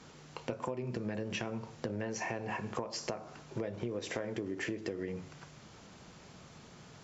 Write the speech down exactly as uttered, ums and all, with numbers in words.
According to Madam Chung, the man's hand had got stuck when he was trying to retrieve the ring.